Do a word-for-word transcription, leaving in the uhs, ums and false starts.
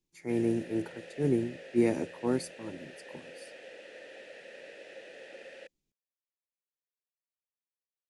training in cartooning via a correspondence course.